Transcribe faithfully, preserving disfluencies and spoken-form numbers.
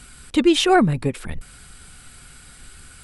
To be sure, my good friend.